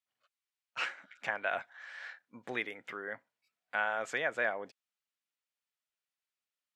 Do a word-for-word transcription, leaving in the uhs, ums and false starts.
kind of bleeding through. Uh, so yeah, Zaya, would